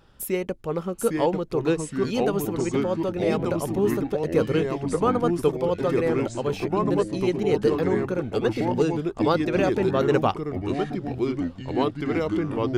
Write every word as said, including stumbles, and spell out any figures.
සියයට පනහක අවම තොග ඊයේ දවස වන විට පවත්වාගෙන යාමට අපොහොසත්ව ඇති අතර ප්‍රමාණවත් තොග පවත්වාගෙන යාමට අවශ්‍ය ඉන්ධන ඊයේ දිනේද ඇනුම් කර නොමැති බව අමාත්‍යවරයා පෙන්වා දෙනවා.